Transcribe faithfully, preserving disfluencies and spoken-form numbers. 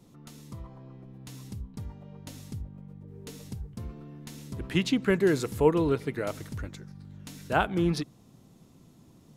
The Peachy printer is a photolithographic printer. That means